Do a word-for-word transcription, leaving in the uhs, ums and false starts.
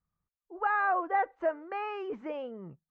Wow, that's amazing!